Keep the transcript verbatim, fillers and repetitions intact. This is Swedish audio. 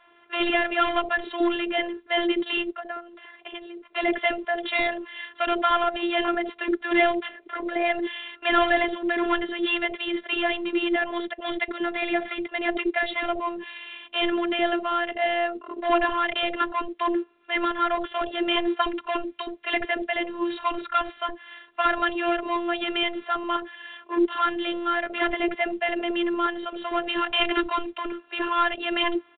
William, jag var personligen väldigt likadan enligt till exempel kön. Så då talar vi genom ett strukturellt problem. Men alldeles oberoende så givetvis fria individer måste, måste kunna välja fritt. Men jag tycker själv om en modell var eh, båda har egna konton. Men man har också gemensamt konto, till exempel en hushållskassa. Var man gör många gemensamma upphandlingar. Vi har till exempel med min man som så att vi har egna konton. Vi har gemensamma